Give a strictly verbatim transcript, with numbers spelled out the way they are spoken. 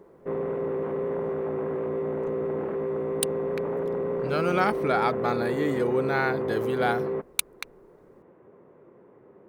Nyɔnu la ƒle agbalẽ yeyewo na ɖevi la.